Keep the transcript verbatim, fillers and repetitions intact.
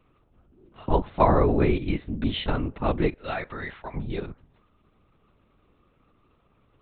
How far away is Bishan Public Library from here?